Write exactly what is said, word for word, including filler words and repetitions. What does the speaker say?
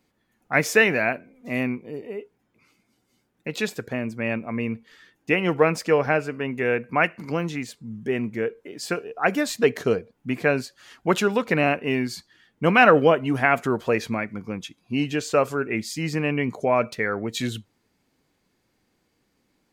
I say that, and it, it just depends, man. I mean, Daniel Brunskill hasn't been good. Mike McGlinchey's been good. So I guess they could, because what you're looking at is no matter what, you have to replace Mike McGlinchey. He just suffered a season-ending quad tear, which is